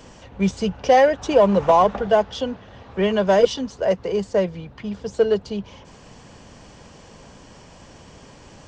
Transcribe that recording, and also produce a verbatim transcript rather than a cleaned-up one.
We seek clarity on the vial production, renovations at the S A V P facility,